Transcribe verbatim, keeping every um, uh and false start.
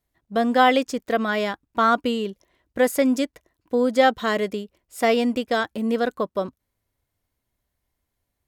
ബംഗാളി ചിത്രമായ പാപിയിൽ പ്രൊസെൻജിത്ത്, പൂജ ഭാരതി, സയന്തിക എന്നിവർക്കൊപ്പം